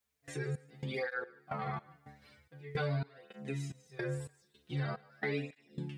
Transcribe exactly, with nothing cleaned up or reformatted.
This year, um, feeling like this is just, you know, crazy.